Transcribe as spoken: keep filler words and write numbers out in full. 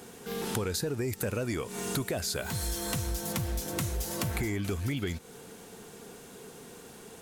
Por hacer de esta radio tu casa. Que el dos mil veinte